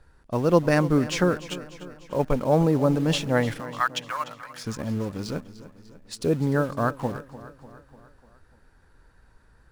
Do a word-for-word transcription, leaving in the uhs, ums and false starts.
A little bamboo church, open only when the missionary from Archidona makes his annual visit, stood near our quarter.